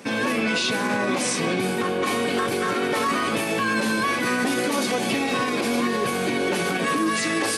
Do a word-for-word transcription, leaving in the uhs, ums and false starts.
We shall see. Because what can I do? My future's